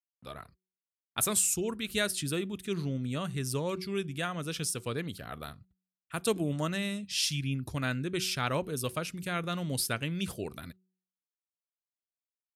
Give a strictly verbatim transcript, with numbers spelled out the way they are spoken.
دارن. اصلا سرب یکی از چیزایی بود که رومیا هزار جور دیگه هم ازش استفاده میکردن. حتی به عنوان شیرین کننده به شراب اضافهش میکردن و مستقیم میخوردن.